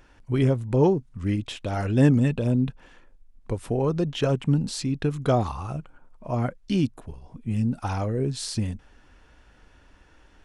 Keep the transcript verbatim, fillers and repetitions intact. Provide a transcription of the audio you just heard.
We have both reached our limit, and before the judgment seat of God are equal in our sin.